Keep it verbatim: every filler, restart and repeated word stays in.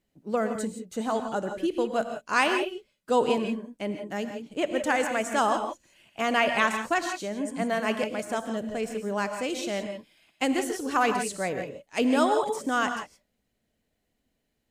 learn to, to help other people, but I go in and I hypnotize myself and I ask questions and then I get myself in a place of relaxation. And this is how I describe it. I know it's not